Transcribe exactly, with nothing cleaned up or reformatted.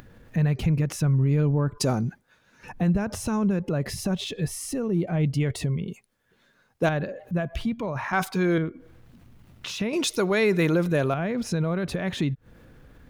and I can get some real work done. And that sounded like such a silly idea to me, that that people have to change the way they live their lives in order to actually